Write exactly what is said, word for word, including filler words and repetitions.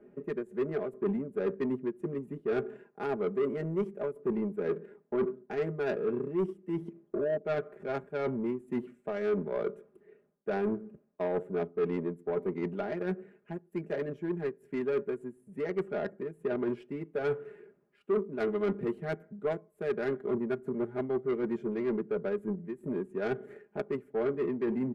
sicher, dass wenn ihr aus Berlin seid, bin ich mir ziemlich sicher, aber wenn ihr nicht aus Berlin seid und einmal richtig oberkrachermäßig feiern wollt, dann auf nach Berlin ins Watergate. Leider hat es den kleinen Schönheitsfehler, dass es sehr gefragt ist. Ja, man steht da stundenlang, wenn man Pech hat, Gott sei Dank, und die Nachtzug nach Hamburg-Hörer, die schon länger mit dabei sind, wissen es ja, habe ich Freunde in Berlin